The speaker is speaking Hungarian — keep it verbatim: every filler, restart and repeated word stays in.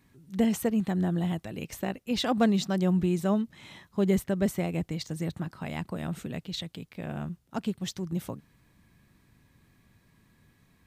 de szerintem nem lehet elégszer. És abban is nagyon bízom, hogy ezt a beszélgetést azért meghallják olyan fülek is, akik, akik most tudni fog.